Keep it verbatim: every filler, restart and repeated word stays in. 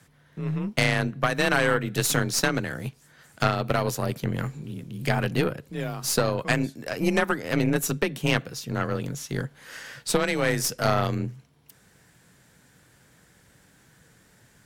Mm-hmm. And by then I already discerned seminary. Uh, but I was like, you know, you, you got to do it. Yeah. So, and uh, you never, I mean, that's a big campus. You're not really going to see her. So anyways, um,